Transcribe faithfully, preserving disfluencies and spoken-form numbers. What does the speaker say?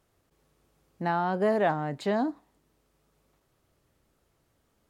Nagraj